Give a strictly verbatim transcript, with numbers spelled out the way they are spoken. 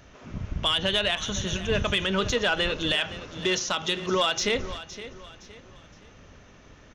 পাঁচ হাজার একশো ছেষট্টি টাকা পেমেন্ট হচ্ছে যাদের ল্যাব বেস সাবজেক্টগুলো আছে।